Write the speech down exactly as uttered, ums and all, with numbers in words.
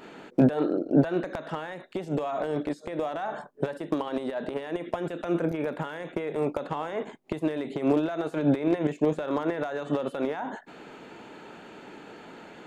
दंत कथाएं किस द्वारा किसके द्वारा रचित मानी जाती हैं? यानी पंचतंत्र की कथाएं के कथाएं किसने लिखी? मुल्ला नसरुद्दीन ने, विष्णु शर्मा ने, राजा सुदर्शन या